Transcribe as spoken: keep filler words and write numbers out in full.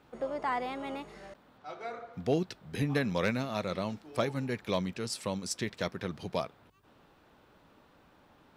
Photo भी उतारे हैं मैंने। Both Bhind and Morena are around five hundred kilometers from state capital Bhopal.